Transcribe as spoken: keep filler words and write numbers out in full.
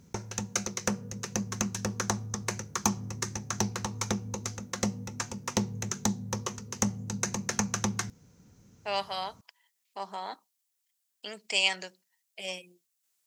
Aham, aham, entendo. É.